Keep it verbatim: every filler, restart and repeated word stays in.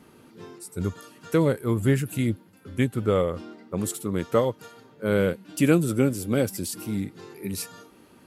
Entendeu? Então eu vejo que dentro da, da música instrumental, é, tirando os grandes mestres, que eles